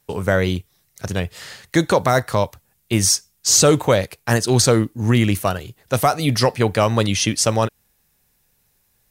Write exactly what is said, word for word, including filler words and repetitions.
sort of very, I don't know, Good Cop, Bad Cop is so quick and it's also really funny. The fact that you drop your gun when you shoot someone